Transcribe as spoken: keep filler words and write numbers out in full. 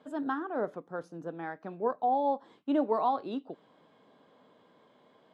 It doesn't matter if a person's American. We're all, you know, we're all equal.